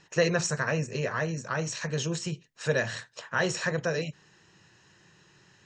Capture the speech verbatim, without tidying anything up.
تلاقي نفسك عايز ايه؟ عايز عايز حاجه جوسي، فراخ. عايز حاجه بتاع ايه؟